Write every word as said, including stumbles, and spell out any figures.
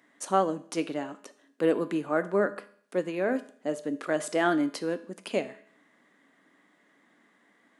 It's hollow, dig it out, but it will be hard work, for the earth has been pressed down into it with care.